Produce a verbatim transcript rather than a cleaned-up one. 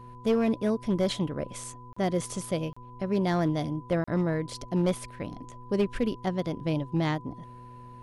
They were an ill-conditioned race. That is to say, every now and then there emerged a miscreant with a pretty evident vein of madness.